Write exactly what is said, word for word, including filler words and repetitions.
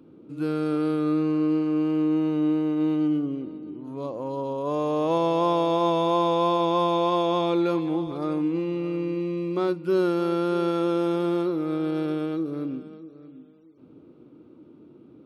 وآل محمد